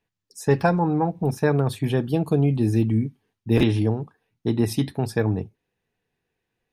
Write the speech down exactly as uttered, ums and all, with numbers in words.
Cet amendement concerne un sujet bien connu des élus, des régions et des sites concernés.